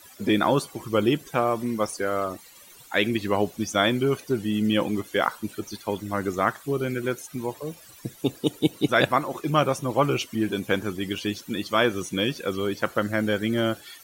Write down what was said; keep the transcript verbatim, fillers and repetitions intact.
den Ausbruch überlebt haben, was ja eigentlich überhaupt nicht sein dürfte, wie mir ungefähr achtundvierzigtausend Mal gesagt wurde in der letzten Woche. Seit wann auch immer das eine Rolle spielt in Fantasy-Geschichten, ich weiß es nicht. Also ich habe beim Herrn der Ringe